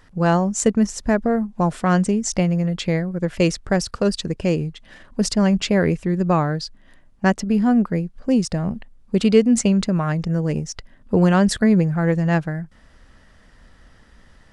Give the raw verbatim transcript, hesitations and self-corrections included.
"Well," said Missus Pepper, while Phronsie, standing in a chair with her face pressed close to the cage, was telling Cherry through the bars, "Not to be hungry, please don't," which he didn't seem to mind in the least, but went on screaming harder than ever.